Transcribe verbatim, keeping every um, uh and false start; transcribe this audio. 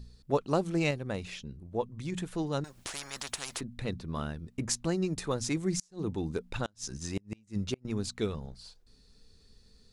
What lovely animation, what beautiful unpremeditated pantomime, explaining to us every syllable that passes in these ingenuous girls.